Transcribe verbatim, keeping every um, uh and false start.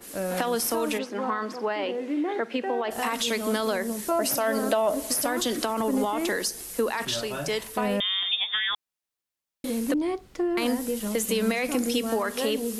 fellow soldiers in harm's way, or people like Patrick Miller or Sergeant, Don Sergeant Donald Walters, who actually did fight. The line is the American people are capable